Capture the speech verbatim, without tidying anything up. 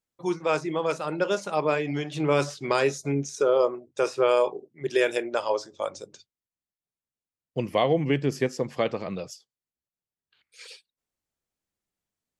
Leverkusen war es immer was anderes, aber in München war es meistens, ähm, dass wir mit leeren Händen nach Hause gefahren sind. Und warum wird es jetzt am Freitag anders?